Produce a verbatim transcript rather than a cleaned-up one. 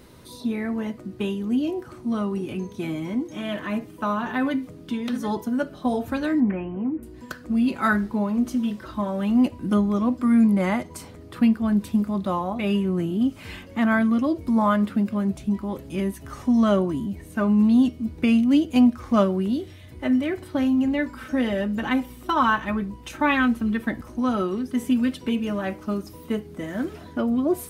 Here with Bailey and Chloe again, and I thought I would do the results of the poll for their names. We are going to be calling the little brunette Twinkle and Tinkle doll Bailey, and our little blonde Twinkle and Tinkle is Chloe. So meet Bailey and Chloe, and they're playing in their crib, but I thought I would try on some different clothes to see which Baby Alive clothes fit them. So we'll